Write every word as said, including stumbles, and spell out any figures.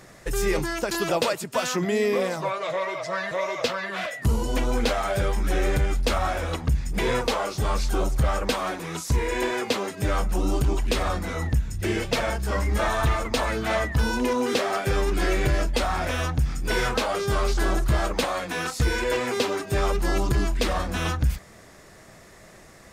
Так что давайте пошумим. Гуляем, летаем, не важно, что в кармане. Сегодня буду пьяным, и это нормально. Гуляем, летаем, не важно, что в кармане. Сегодня буду пьяным.